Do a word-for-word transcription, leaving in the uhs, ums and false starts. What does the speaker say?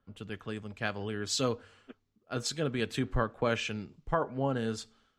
to the Cleveland Cavaliers. So it's going to be a two-part question. Part one is,